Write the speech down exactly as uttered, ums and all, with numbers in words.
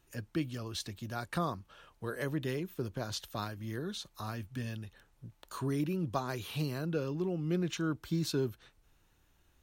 at big yellow sticky dot com, where every day for the past five years, I've been creating by hand a little miniature piece of